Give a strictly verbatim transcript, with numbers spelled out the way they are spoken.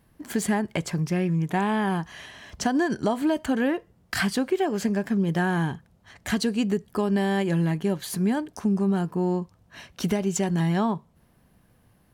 부산 애청자입니다. 저는 러브레터를 가족이라고 생각합니다. 가족이 늦거나 연락이 없으면 궁금하고 기다리잖아요.